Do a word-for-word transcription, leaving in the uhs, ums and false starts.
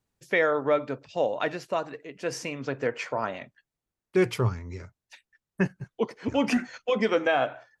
fair rug to pull. I just thought that it just seems like they're trying. They're trying, yeah. we'll, we'll, we'll give them that.